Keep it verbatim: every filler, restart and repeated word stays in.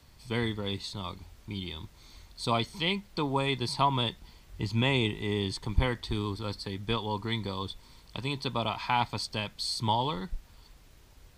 very, very snug, medium. So I think the way this helmet is made is compared to, let's say, Biltwell Gringos, I think it's about a half a step smaller